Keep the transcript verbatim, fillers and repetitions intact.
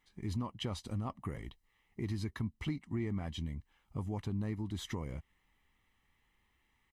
is not just an upgrade, it is a complete reimagining of what a naval destroyer